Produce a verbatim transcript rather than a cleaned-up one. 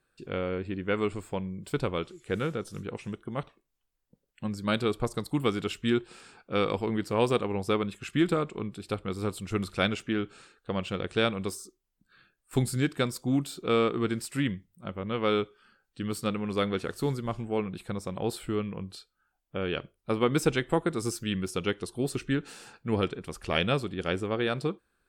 ich äh, hier die Werwölfe von Twitterwald kenne. Da hat sie nämlich auch schon mitgemacht. Und sie meinte, das passt ganz gut, weil sie das Spiel äh, auch irgendwie zu Hause hat, aber noch selber nicht gespielt hat. Und ich dachte mir, das ist halt so ein schönes kleines Spiel, kann man schnell erklären. Und das funktioniert ganz gut äh, über den Stream einfach, ne? Weil die müssen dann immer nur sagen, welche Aktionen sie machen wollen und ich kann das dann ausführen und äh, ja. Also bei Mister Jack Pocket, das ist wie Mister Jack das große Spiel, nur halt etwas kleiner, so die Reisevariante.